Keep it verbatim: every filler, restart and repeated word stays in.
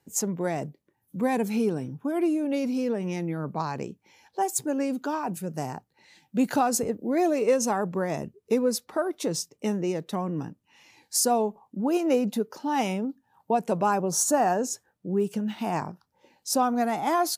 some bread, bread of healing. Where do you need healing in your body? Let's believe God for that, because it really is our bread. It was purchased in the atonement. So we need to claim what the Bible says we can have. So I'm going to ask